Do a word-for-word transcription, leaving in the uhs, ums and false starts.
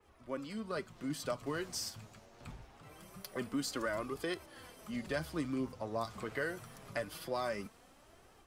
when you like boost upwards and boost around with it, you definitely move a lot quicker, and flying